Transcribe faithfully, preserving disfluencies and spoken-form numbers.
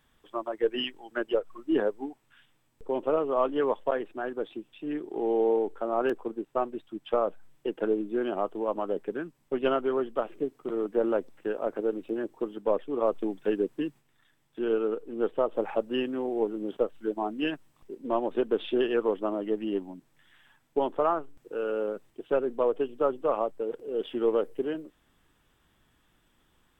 روزنامه‌نگاری و مدیا کردی هبو کنفرانس عالی وقفه اسماعیل بشیرچی و کانال کردستان بیست و چهار تلویزیونی هاتو آماده کردن و جناب وج بحث که گلک اکادمیسین کرد باشور هاتو بتایدتی یونیورسیته الحدین و یونیورسیته سلیمانیه ماموسه بشه روزنامه‌نگاری بون کنفرانس که سر بابت جدا جدا هات شروع کردن